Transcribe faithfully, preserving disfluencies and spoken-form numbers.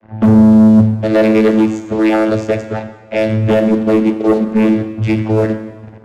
And then you get at least three on the sixth fret, and then you play the open G chord.